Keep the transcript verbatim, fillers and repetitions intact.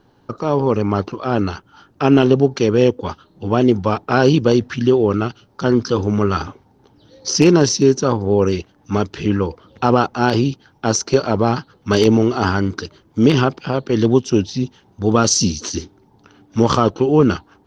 ka hore matlo ana a na le bokebekwa hobane baahi ba iphile ona ka ntle ho molao. Sena se etsa hore maphelo a baahi a ske a ba maemong a hantle, mme hape hape le botsotsi bo ba sitse. Mokgatlo ona